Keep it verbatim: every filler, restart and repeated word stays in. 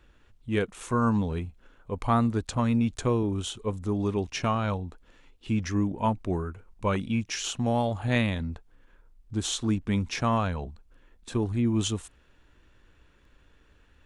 Yet firmly upon the tiny toes of the little child he drew upward by each small hand the sleeping child, till he was a